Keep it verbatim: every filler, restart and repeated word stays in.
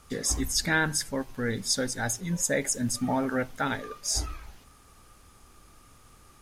It scans for prey such as insects and small reptiles.